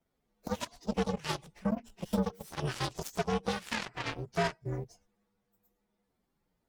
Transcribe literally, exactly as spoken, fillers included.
Dortmund